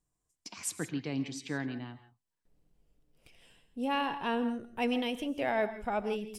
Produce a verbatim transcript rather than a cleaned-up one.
desperately dangerous journey now. Yeah, um, I mean, I think there are probably